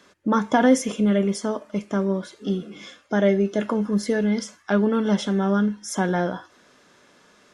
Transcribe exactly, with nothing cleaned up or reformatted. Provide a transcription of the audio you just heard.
Más tarde se generalizó esta voz y, para evitar confusiones, algunos la llamaban "salada".